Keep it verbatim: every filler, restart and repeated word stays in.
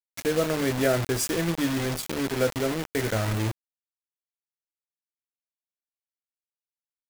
procedano mediante semi di dimensioni relativamente grandi.